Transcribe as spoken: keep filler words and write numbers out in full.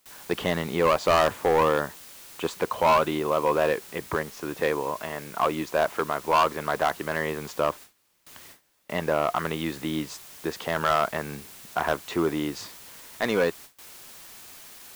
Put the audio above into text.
the Canon E O S R for just the quality level that it, it brings to the table, and I'll use that for my vlogs and my documentaries and stuff. And uh, I'm going to use these, this camera, and I have two of these. Anyway,